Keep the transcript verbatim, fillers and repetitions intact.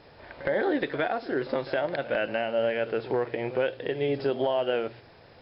Apparently the capacitors don't sound that bad now that I got this working, but it needs a lot of